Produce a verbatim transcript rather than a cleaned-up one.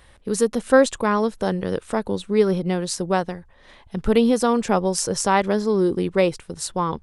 It was at the first growl of thunder that Freckles really had noticed the weather, and putting his own troubles aside resolutely raced for the swamp.